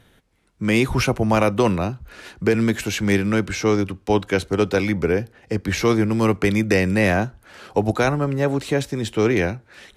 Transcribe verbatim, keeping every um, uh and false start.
Με ήχους από Μαραντόνα μπαίνουμε και στο σημερινό επεισόδιο του podcast Pelota Libre, επεισόδιο νούμερο πενήντα εννέα, όπου κάνουμε μια βουτιά στην ιστορία